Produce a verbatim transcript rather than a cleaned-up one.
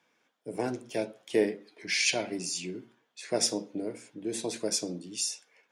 vingt-quatre quai de Charézieux, soixante-neuf, deux cent soixante-dix